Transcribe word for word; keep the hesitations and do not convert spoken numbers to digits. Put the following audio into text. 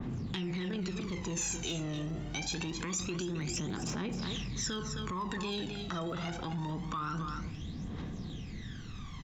I'm having difficulties in actually breastfeeding my son outside, so probably I would have a mobile